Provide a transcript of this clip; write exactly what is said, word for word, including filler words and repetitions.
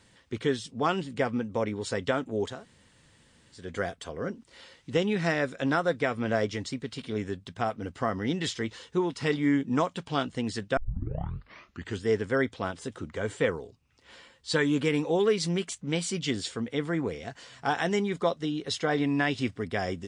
because one government body will say don't water, is it a drought tolerant? Then you have another government agency, particularly the Department of Primary Industry, who will tell you not to plant things that don't, because they're the very plants that could go feral. So you're getting all these mixed messages from everywhere. Uh, and then you've got the Australian Native Brigade